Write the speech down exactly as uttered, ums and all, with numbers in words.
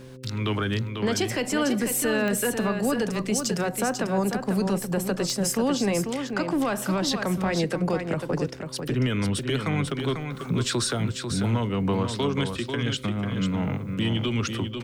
Добрый день. Добрый Начать день. хотелось Начать бы хотелось с, с этого года, две тысячи двадцатого. Он такой выдался достаточно сложный. сложный. Как у вас, как в вашей компании этот год проходит? С переменным успехом этот год начался. начался. Много было Много сложностей, было конечно, конечно, но я не думаю, что